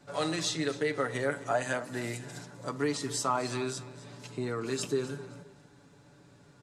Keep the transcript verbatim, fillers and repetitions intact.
On this sheet of paper here, I have the abrasive sizes here listed.